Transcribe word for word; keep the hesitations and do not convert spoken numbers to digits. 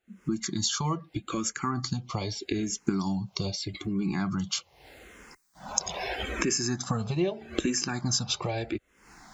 which is short because currently price is below the simple moving average. This is it for a video. Please like and subscribe.